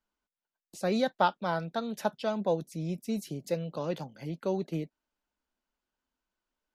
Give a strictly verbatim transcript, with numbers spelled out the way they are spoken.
使一百萬登七張報紙支持政改同起高鐵